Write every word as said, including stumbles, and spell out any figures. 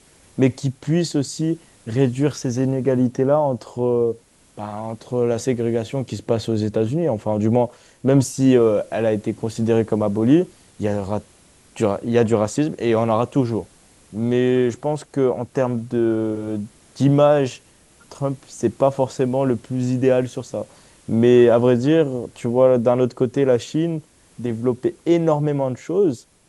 mais qui puisse aussi réduire ces inégalités-là entre, bah, entre la ségrégation qui se passe aux États-Unis. Enfin, du moins, même si euh, elle a été considérée comme abolie, il y aura du, il y a du racisme et il y en aura toujours. Mais je pense qu'en termes de, d'image, Trump, c'est pas forcément le plus idéal sur ça. Mais à vrai dire, tu vois, d'un autre côté, la Chine développait énormément de choses